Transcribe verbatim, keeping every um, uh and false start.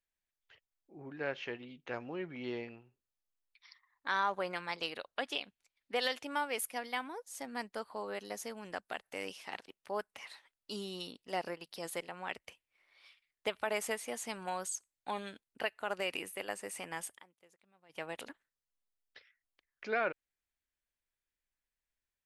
Hola, Charita, muy bien. Ah, bueno, me alegro. Oye, de la última vez que hablamos, se me antojó ver la segunda parte de Harry Potter y las Reliquias de la Muerte. ¿Te parece si hacemos un recorderis de las escenas antes de que me vaya a verla? Claro,